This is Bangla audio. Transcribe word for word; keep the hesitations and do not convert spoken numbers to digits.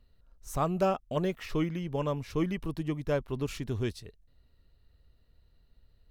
সান্দা অনেক শৈলী বনাম শৈলী প্রতিযোগিতায় প্রদর্শিত হয়েছে।